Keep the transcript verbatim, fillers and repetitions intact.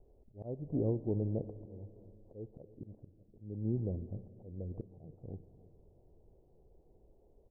Why did the old woman next door show such interest in the new member of her neighbour's household?